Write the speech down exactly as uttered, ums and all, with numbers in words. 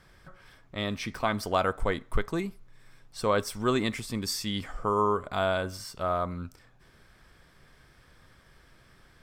and she climbs the ladder quite quickly. So it's really interesting to see her as um,